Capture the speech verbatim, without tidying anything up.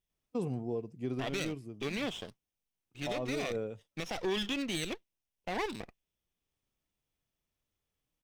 mu bu arada? Geri dönüyoruz dedi. Dönüyorsun. Geri değil mi? Mesela öldün diyelim. Tamam mı?